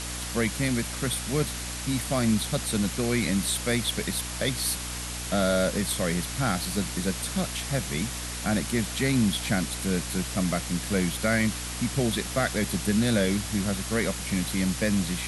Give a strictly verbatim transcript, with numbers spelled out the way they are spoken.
break-in with Chris Wood. He finds Hudson Odoi in space, but his pace, uh, is, sorry, his pass is a, is a touch heavy, and it gives James chance to, to come back and close down. He pulls it back though to Danilo, who has a great opportunity and bends his